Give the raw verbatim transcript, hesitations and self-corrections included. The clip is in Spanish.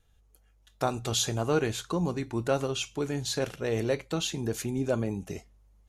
Tanto senadores como diputados pueden ser reelectos indefinidamente.